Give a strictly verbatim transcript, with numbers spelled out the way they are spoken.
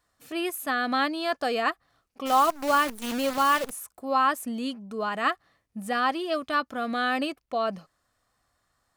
Fridge सामान्यतया club वा जिम्मेवार स्क्वास लिगद्वारा जारी एउटा प्रमाणित पद हो।